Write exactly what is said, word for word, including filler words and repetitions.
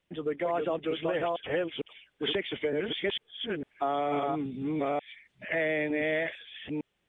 to the guys I've just left, the sex offenders, um, uh, and uh,